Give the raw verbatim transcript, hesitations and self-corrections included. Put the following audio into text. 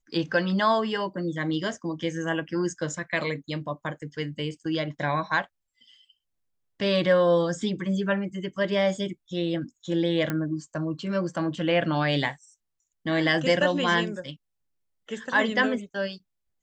eh, con mi novio o con mis amigos, como que eso es a lo que busco, sacarle tiempo aparte pues de estudiar y trabajar. Pero sí, principalmente te podría decir que, que leer me gusta mucho y me gusta mucho leer novelas, novelas ¿Qué de estás leyendo? romance. ¿Qué estás Ahorita leyendo me ahorita? estoy,